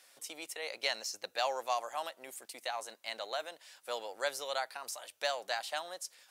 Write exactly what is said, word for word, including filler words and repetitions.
T V today. Again, this is the Bell Revolver helmet, new for two thousand eleven, available at revzilla dot com slash bell dash helmets.